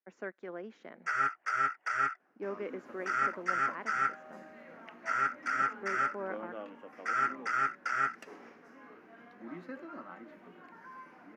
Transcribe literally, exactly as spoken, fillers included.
for circulation. Yoga is great for the lymphatic system. It's great for our...